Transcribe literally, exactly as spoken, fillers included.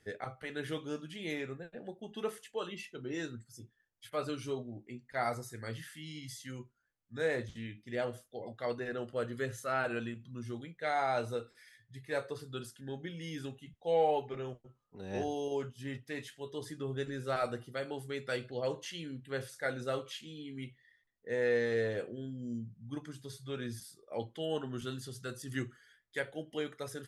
é, apenas jogando dinheiro, né? Uma cultura futebolística mesmo, tipo assim, de fazer o jogo em casa ser mais difícil, né? De criar um, um caldeirão pro adversário ali no jogo em casa, de criar torcedores que mobilizam, que cobram, é. ou de ter tipo uma torcida organizada que vai movimentar e empurrar o time, que vai fiscalizar o time, é, um grupo de torcedores autônomos da sociedade civil que acompanha o que está sendo